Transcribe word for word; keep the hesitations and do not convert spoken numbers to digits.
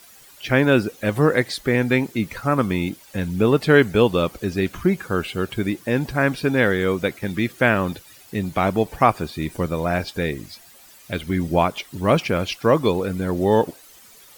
China's ever-expanding economy and military buildup is a precursor to the end-time scenario that can be found in Bible prophecy for the last days. As we watch Russia struggle in their war